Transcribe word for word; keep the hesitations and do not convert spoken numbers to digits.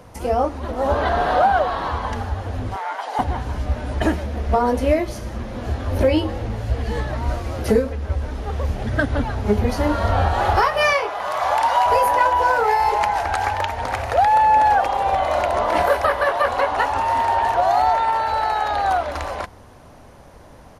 Skill. Volunteers? Three? Two? One person? Okay! Please come forward!